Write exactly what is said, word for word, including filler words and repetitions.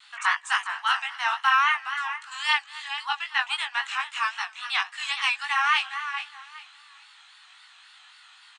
จัดจัดว่าเป็นแมวบ้านของเพื่อนหรือว่าเป็นแมวที่เดินมาข้างทางแบบนี้เนี่ยคือยังไงก็ได้